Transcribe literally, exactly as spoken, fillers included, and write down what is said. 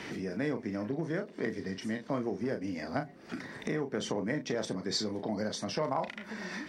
Vianney, a opinião do governo, evidentemente, não envolvia a minha, né? Eu, pessoalmente, essa é uma decisão do Congresso Nacional,